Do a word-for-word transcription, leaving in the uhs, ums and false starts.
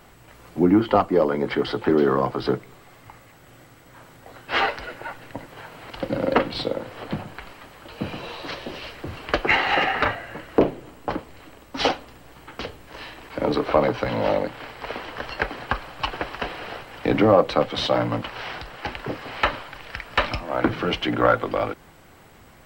Will you stop yelling at your superior officer? All right, sir. That was a funny thing, Riley. You draw a tough assignment. All right, at first you gripe about it.